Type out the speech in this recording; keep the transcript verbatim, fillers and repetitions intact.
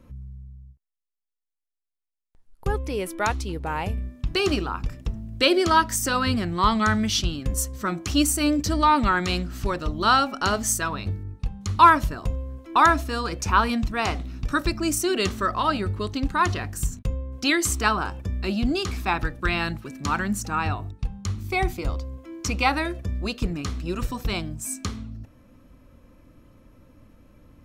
Quilty is brought to you by Babylock. Babylock sewing and long arm machines, from piecing to long arming for the love of sewing. Aurifil. Aurifil Italian thread, perfectly suited for all your quilting projects. Dear Stella, a unique fabric brand with modern style. Fairfield. Together, we can make beautiful things.